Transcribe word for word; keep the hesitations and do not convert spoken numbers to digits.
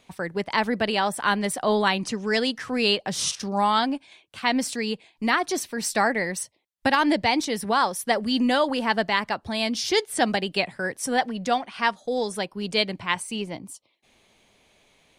with everybody else on this O-line to really create a strong chemistry, not just for starters, but on the bench as well, so that we know we have a backup plan should somebody get hurt, so that we don't have holes like we did in past seasons.